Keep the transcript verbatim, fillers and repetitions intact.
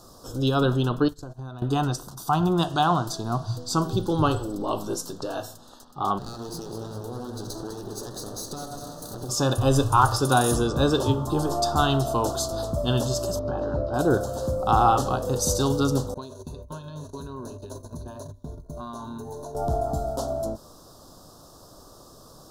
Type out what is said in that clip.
the other Vino Breaks I've had, again, is finding that balance, you know. Some people might love this to death. Um, Obviously, it's in the orange, it's great, it's excellent stuff. Like I said, as it oxidizes, as it, you give it time, folks, and it just gets better and better. Uh, but it still doesn't quite hit my nine point oh region, okay? Um...